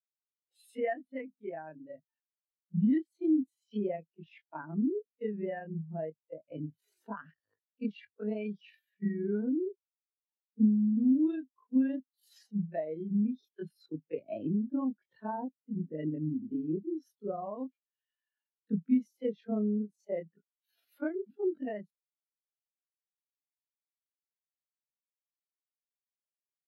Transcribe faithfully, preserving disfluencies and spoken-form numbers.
sehr, sehr gerne. Wir sind sehr gespannt. Wir werden heute ein Fachgespräch führen. Nur kurz, weil mich das so beeindruckt hat in deinem Lebenslauf. Du bist ja schon seit fünfunddreißig